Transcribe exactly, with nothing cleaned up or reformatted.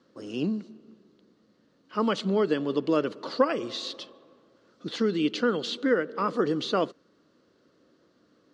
clean. How much more then will the blood of Christ, who through the eternal Spirit offered himself